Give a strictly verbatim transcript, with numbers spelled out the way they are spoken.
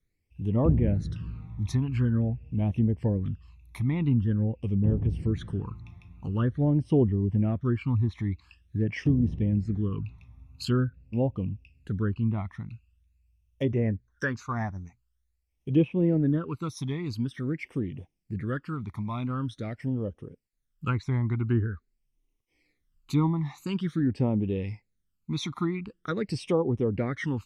Then our guest, Lieutenant General Matthew McFarland, Commanding General of America's First Corps, a lifelong soldier with an operational history that truly spans the globe. Sir, welcome to Breaking Doctrine. Hey Dan, thanks for having me. Additionally on the net with us today is Mister Rich Creed, the Director of the Combined Arms Doctrine Directorate. Thanks, Dan. Good to be here. Gentlemen, thank you for your time today. Mister Creed, I'd like to start with our doctrinal